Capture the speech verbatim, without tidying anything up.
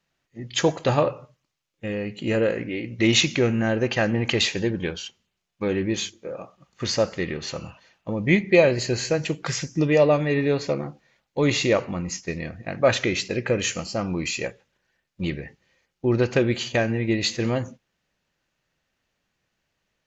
çok daha e, yara- e, değişik yönlerde kendini keşfedebiliyorsun. Böyle bir e, fırsat veriyor sana. Ama büyük bir yerde çalışırsan çok kısıtlı bir alan veriliyor sana. O işi yapman isteniyor. Yani başka işlere karışma, sen bu işi yap gibi. Burada tabii ki kendini geliştirmen